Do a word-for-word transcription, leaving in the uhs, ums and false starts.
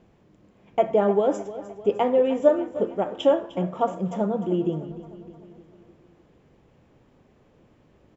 At their worst, the aneurysm could rupture and cause internal bleeding.